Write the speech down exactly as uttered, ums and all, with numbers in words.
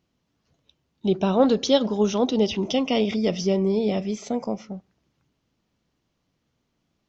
Les parents de Pierre Grosjean tenaient une quincaillerie à Vianney et avaient cinq enfants.